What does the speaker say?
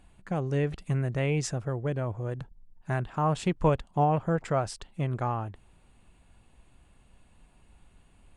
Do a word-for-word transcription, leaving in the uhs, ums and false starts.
Rebekah lived in the days of her widowhood, and how she put all her trust in God.